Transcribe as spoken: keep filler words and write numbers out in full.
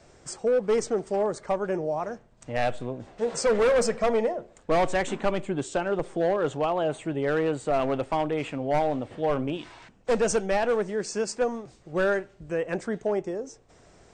This whole basement floor is covered in water? Yeah, absolutely. So where was it coming in? Well, it's actually coming through the center of the floor as well as through the areas uh, where the foundation wall and the floor meet. And does it matter with your system where the entry point is?